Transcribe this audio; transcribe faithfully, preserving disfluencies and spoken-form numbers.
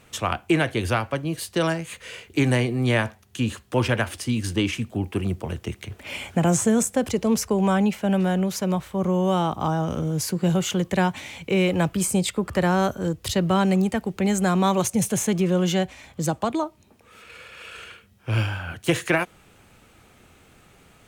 šla i na těch západních stylech, i na nějakých požadavcích zdejší kulturní politiky. Narazil jste při tom zkoumání fenoménu semaforu a, a suchého šlitra i na písničku, která třeba není tak úplně známá. Vlastně jste se divil, že zapadla? Těch krát